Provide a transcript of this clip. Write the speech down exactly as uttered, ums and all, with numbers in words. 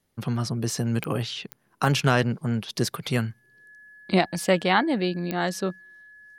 einfach mal so ein bisschen mit euch anschneiden und diskutieren. Ja, sehr gerne wegen mir. Also